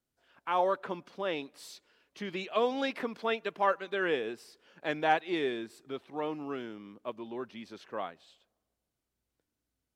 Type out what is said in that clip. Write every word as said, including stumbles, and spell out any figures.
our complaints to the only complaint department there is, and that is the throne room of the Lord Jesus Christ.